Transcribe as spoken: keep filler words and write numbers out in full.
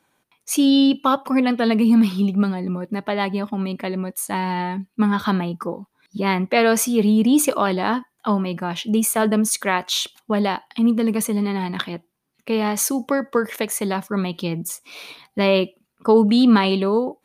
Si popcorn lang talaga yung mahilig mangalmot na palagi akong may kalmot sa mga kamay ko, 'yan. Pero si Riri, si Ola, oh my gosh, they seldom scratch, wala, hindi talaga sila nananakit. Kaya super perfect sila for my kids. Like Kobe, Milo